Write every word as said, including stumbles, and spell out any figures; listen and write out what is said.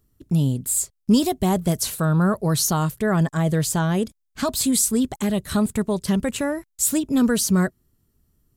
needs. Need a bed that's firmer or softer on either side? Helps you sleep at a comfortable temperature? Sleep Number Smart